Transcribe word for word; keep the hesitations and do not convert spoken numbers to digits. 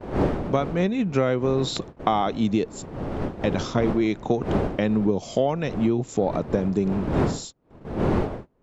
But many drivers are idiots at the highway code and will horn at you for attempting this.